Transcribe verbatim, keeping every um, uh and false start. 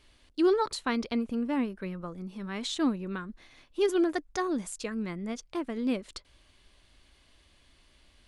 You will not find anything very agreeable in him, I assure you, ma'am. He is one of the dullest young men that ever lived.